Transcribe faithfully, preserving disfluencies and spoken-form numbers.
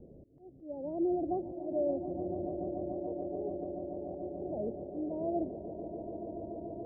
Ciudadano, ¿verdad? Pero...